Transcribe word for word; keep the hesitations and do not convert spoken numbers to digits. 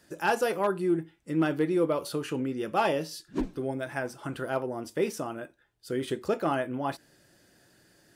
As I argued in my video about social media bias, the one that has Hunter Avallon's face on it, so you should click on it and watch.